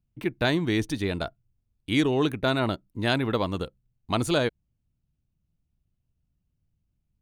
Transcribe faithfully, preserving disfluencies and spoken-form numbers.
ക്ക് time waste ചെയ്യണ്ട. ഈ റോള് കിട്ടാനാണ് ഞാൻ ഇവിടെ വന്നത്, മനസ്സിലായോ?